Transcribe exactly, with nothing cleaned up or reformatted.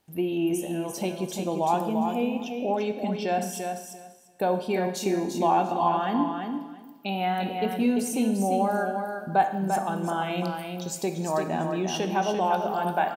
these and it'll take you to the login page, or you can just go here to log on. And if you see more buttons on mine, just ignore them. You should have a log on button.